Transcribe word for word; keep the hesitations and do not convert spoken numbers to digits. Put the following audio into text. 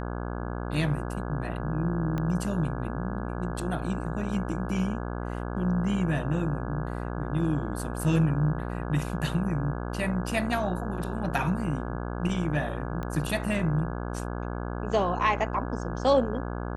Em thì thích mẹ đi chơi, mình phải đi chỗ nào ít hơi yên tĩnh tí, còn đi về nơi mà như Sầm Sơn đến tắm thì chen chen nhau không có chỗ mà tắm thì đi về stress thêm. Bây giờ ai đã tắm ở Sầm Sơn nữa.